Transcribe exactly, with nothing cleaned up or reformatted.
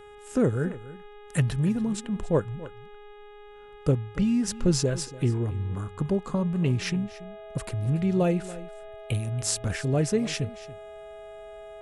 Third, and to me the most important, the bees possess a remarkable combination of community life and specialization.